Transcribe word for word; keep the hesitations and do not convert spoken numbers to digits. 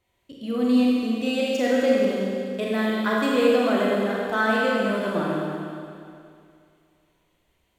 Union ഇന്ത്യയിൽ ചെറുതെങ്കിലും എന്നാൽ അതിവേഗം വളരുന്ന കായിക വിനോദമാണ്.